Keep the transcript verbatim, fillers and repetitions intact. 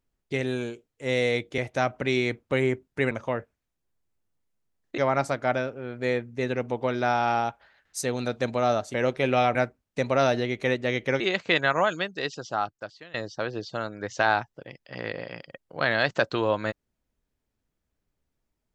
que, el, eh, que está pri, pri, primero mejor. Que van a sacar de, dentro de poco la segunda temporada. Espero que lo hagan una temporada, ya que, cre- ya que creo Y que es que normalmente esas adaptaciones a veces son un desastre. Eh, bueno, esta estuvo